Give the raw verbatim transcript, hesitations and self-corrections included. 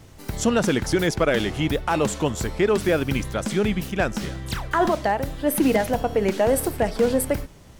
Son las elecciones para elegir a los consejeros de administración y vigilancia. Al votar, recibirás la papeleta de sufragio respectiva.